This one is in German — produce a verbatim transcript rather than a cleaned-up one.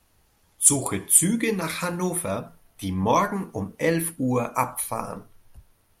Suche Züge nach Hannover, die morgen um elf Uhr abfahren.